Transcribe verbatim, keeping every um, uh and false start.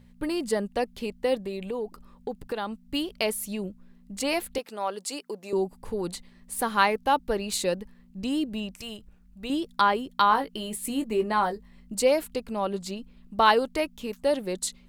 ਆਪਣੇ ਜਨਤਕ ਖੇਤਰ ਦੇ ਲੋਕ ਉਪਕ੍ਰਮ ਪੀਐੱਸਯੂ, ਜੈਵ ਟੈਕਨੋਲੋਜੀ ਉਦਯੋਗ ਖੋਜ ਸਹਾਇਤਾ ਪਰਿਸ਼ਦ ਡੀਬੀਟੀ ਬੀਆਈਆਰਏਸੀ ਦੇ ਨਾਲ ਜੈਵ ਟੈਕਨੋਲੋਜੀ ਬਾਇਓਟੈਕ ਖੇਤਰ ਵਿੱਚ